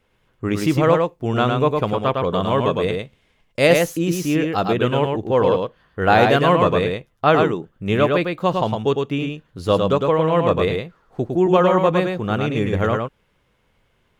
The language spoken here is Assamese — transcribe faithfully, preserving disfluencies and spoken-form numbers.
ৰিচিভাৰক পূৰ্ণাংগ ক্ষমতা প্ৰদানৰ বাবে এছ ই চিৰ আবেদনৰ ওপৰত ৰায়দানৰ বাবে আৰু নিৰপেক্ষ সম্পত্তি জব্দকৰণৰ বাবে শুকুৰবাৰৰ বাবে শুনানি নিৰ্ধাৰণ